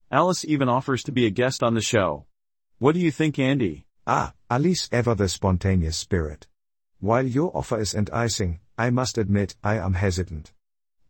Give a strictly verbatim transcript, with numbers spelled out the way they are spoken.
Alice even offers to be a guest on the show. What do you think, Andy? Ah, Alice, ever the spontaneous spirit. While your offer is enticing, I must admit I am hesitant.